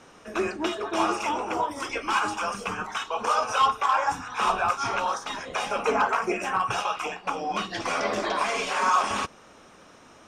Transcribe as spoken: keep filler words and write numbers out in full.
You might as well swim. My world's on fire. How about yours? The way I like it, and I'll never get bored. Hey now.